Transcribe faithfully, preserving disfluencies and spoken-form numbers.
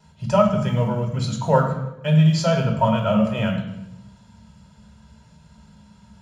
He talked the thing over with Missus Cork, and they decided upon it out of hand.